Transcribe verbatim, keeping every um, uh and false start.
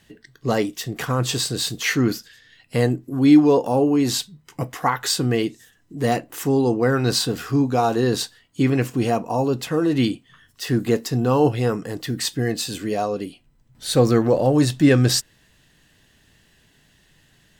light and consciousness and truth. And we will always approximate that full awareness of who God is, even if we have all eternity to get to know him and to experience his reality. So there will always be a mistake.